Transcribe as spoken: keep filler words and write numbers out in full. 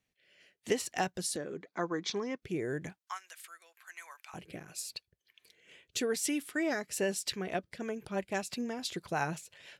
This episode originally appeared on the Frugalpreneur podcast. To receive free access to my upcoming podcasting masterclass,